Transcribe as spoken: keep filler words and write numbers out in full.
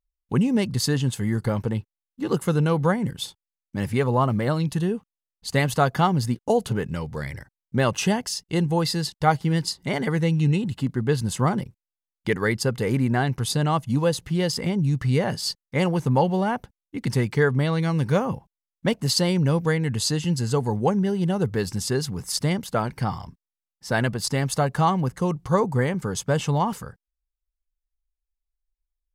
When you make decisions for your company, you look for the no-brainers. And if you have a lot of mailing to do, Stamps dot com is the ultimate no-brainer. Mail checks, invoices, documents, and everything you need to keep your business running. Get rates up to eighty-nine percent off U S P S and U P S. And with the mobile app, you can take care of mailing on the go. Make the same no-brainer decisions as over one million other businesses with Stamps dot com. Sign up at Stamps dot com with code PROGRAM for a special offer.